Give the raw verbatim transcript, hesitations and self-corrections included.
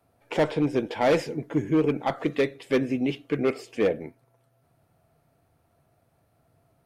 Platten sind heiß und gehören abgedeckt, wenn sie nicht benutzt werden.